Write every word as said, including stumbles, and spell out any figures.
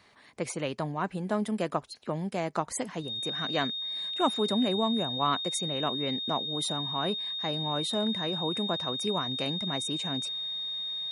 迪士尼動畫片當中嘅各種嘅角色係迎接客人。中國副總理汪洋話：迪士尼樂園落戶上海係外商睇好中國投資環境同埋市場。